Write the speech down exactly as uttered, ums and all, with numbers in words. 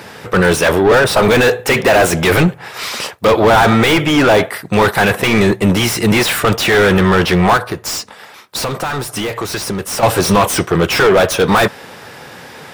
entrepreneurs everywhere, so I'm going to take that as a given. But where I may be like more kind of thing in, in these in these frontier and emerging markets, sometimes the ecosystem itself is not super mature, right? So it might